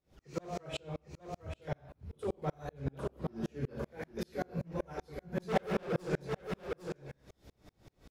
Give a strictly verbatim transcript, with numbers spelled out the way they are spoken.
blood pressure, blood pressure. We'll talk about that in a minute. Okay, let's go.